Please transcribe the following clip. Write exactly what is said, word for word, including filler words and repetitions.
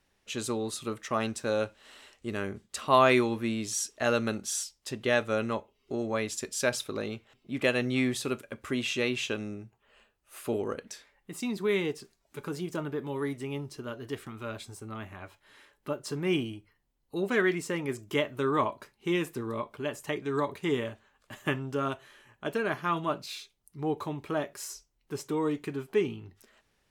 which is all sort of trying to, you know, tie all these elements together, not always successfully, you get a new sort of appreciation for it. It seems weird because you've done a bit more reading into that, the different versions than I have. But to me, all they're really saying is get the rock. Here's the rock. Let's take the rock here. And uh, I don't know how much more complex the story could have been.